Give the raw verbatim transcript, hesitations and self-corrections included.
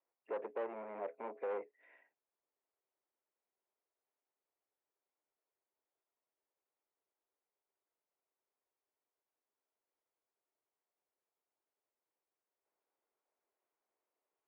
ya te puedes imaginar como que